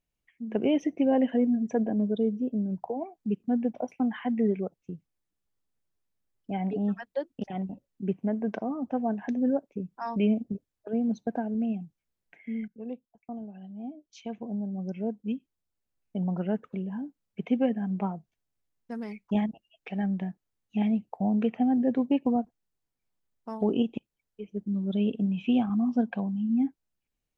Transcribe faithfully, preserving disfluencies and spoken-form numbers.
طب ايه يا ستي بقى اللي خلينا نصدق النظرية دي ان الكون بيتمدد اصلا لحد دلوقتي؟ يعني ايه؟ بيتمدد. يعني بيتمدد اه طبعا لحد دلوقتي. اه. دي دي نظرية مثبتة علميا. مم. بيقولك اصلا العلماء شافوا ان المجرات دي، المجرات كلها بتبعد عن بعض. تمام. يعني ايه الكلام ده؟ يعني الكون بيتمدد وبيكبر. اه. وايه تاني بيثبت النظرية؟ ان في عناصر كونية